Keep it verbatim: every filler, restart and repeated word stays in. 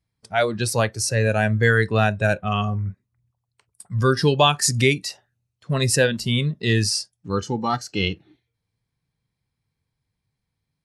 I would just like to say that I'm very glad that um, VirtualBox Gate twenty seventeen is... VirtualBox Gate.